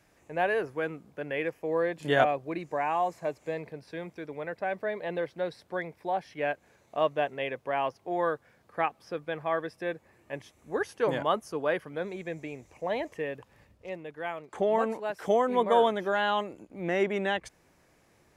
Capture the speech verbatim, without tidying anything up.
And that is when the native forage, yep. uh, woody browse, has been consumed through the winter time frame, and there's no spring flush yet of that native browse, or crops have been harvested, and we're still yeah. months away from them even being planted in the ground. Corn, corn will go in the ground maybe next